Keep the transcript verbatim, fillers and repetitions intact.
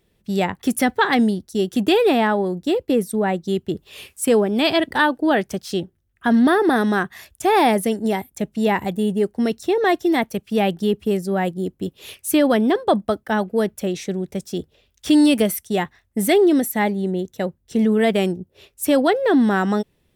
biya, ki tafi a miƙe, ki daina yawo gefe zuwa gefe. Sai wannan 'yar ƙaguwar ta ce, amma mama ta yaya zan iya tafiya a daidai kuma ke ma kina tafiya gefe zuwa gefe? Sai wannan babbar ƙaguwar ta yi shiru ta ce, kin yi gaskiya, zan yi misali mai kyau, ki lura da ni. Sai wannan maman